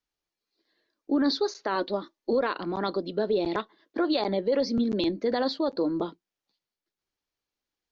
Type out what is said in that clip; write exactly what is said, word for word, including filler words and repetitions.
Una sua statua, ora a Monaco di Baviera, proviene verosimilmente dalla sua tomba.